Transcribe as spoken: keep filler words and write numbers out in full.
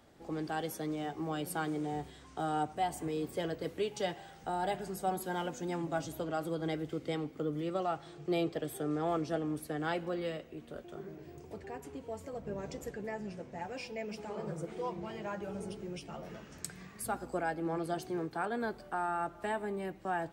komentarisanje moje sanjene pesme i cijele te priče. Rekla sam stvarno sve najlepše o njemu baš iz tog razloga da ne bi tu temu produbljivala. Ne interesuje me on, želim mu sve najbolje i to je to. Od kad si ti postala pevačica kad ne znaš da pevaš, nemaš talena za to, bolje radi ono za što imaš talena? Svakako radim ono za što imam talenat, a pevanje pa eto.